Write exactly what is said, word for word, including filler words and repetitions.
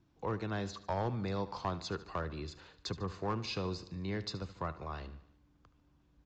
organized all-male concert parties to perform shows near to the front line.